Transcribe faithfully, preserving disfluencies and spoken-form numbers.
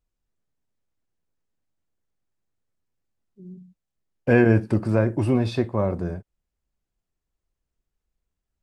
Evet, dokuz ay uzun eşek vardı.